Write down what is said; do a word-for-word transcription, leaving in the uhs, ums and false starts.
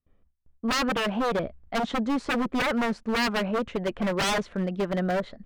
Love it or hate it, and shall do so with the utmost love or hatred that can arise from the given emotion.